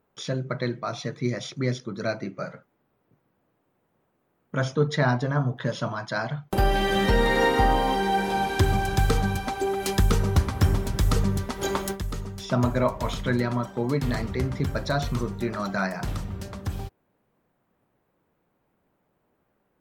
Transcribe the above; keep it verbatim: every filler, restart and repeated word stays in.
કુશલ પટેલ પાસેથી એસબીએસ ગુજરાતી પર. પ્રસ્તુત છે આજના મુખ્ય સમાચાર. સમગ્ર ઓસ્ટ્રેલિયામાં કોવિડ નાઇન્ટીન થી પચાસ મૃત્યુ નોંધાયા.